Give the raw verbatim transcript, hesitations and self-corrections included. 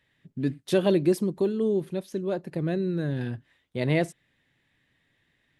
بتشغل الجسم كله، وفي نفس الوقت كمان آه، يعني هي